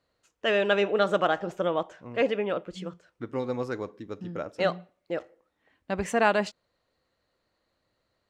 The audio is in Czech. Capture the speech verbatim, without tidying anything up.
Nevím, nevím, u nás za barákem stanovat. Hmm. Každý by měl odpočívat. Vypnout ten mozek od té hmm. práce. Jo, jo. Já bych se ráda